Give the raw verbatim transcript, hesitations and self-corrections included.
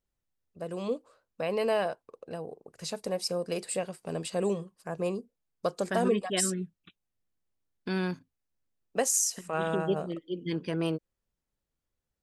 بلومه، مع ان انا لو اكتشفت نفسي اهو لقيته شغف، ما انا مش هلومه، فاهماني؟ بطلتها من فهماكي نفسي. قوي. امم. بس ف فهماكي جدا جدا كمان.